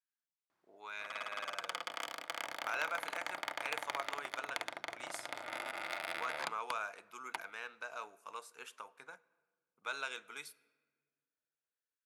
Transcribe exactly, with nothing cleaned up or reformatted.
وبعدها بقى في الآخر عرف طبعًا إن هو يبلّغ البوليس، وقت ما هو ادّوا له الأمان بقى وخلاص قشطة وكده، بلّغ البوليس